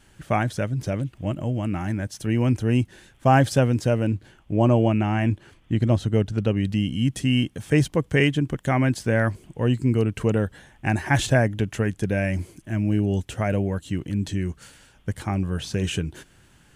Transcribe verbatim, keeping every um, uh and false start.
five seven seven, one oh one nine. That's three one three, five seven seven, one oh one nine. You can also go to the W D E T Facebook page and put comments there, or you can go to Twitter and hashtag Detroit Today, and we will try to work you into the conversation.